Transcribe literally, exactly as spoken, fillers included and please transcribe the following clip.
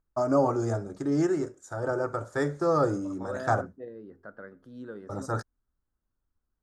No, no boludeando. Quiero ir y saber hablar perfecto y Para manejar. moverte y estar tranquilo y decir, Conocer.